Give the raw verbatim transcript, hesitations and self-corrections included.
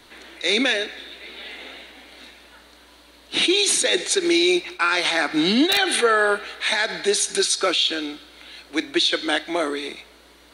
Amen. He said to me, I have never had this discussion with Bishop McMurray